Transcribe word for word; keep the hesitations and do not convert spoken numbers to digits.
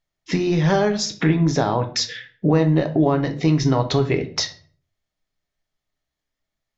The hair springs out when one thinks not of it.